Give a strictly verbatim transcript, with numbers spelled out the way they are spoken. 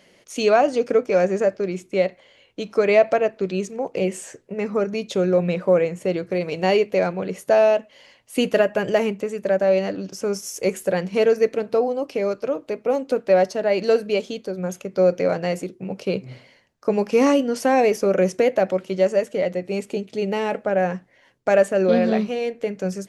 Si vas, yo creo que vas es a turistear. Y Corea para turismo es, mejor dicho, lo mejor, en serio, créeme, nadie te va a molestar. Si tratan, la gente si trata bien a esos extranjeros, de pronto uno que otro, de pronto te va a echar ahí, los viejitos más que todo te van a decir como que, como que, ay, no sabes, o respeta, porque ya sabes que ya te tienes que inclinar para, para saludar a la Ujú. gente. Entonces,